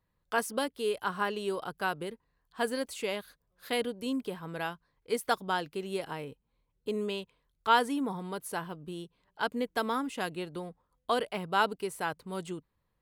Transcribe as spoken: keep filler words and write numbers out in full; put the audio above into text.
قصبہ کے اہالی و اکابر حضرت شیخ خیر الدین کے ہمراہ استقبال کے لیے آئے ان میں قاضی محمد صاحب بھی اپنے تمام شاگردوں اور احباب کے ساتھ موجود۔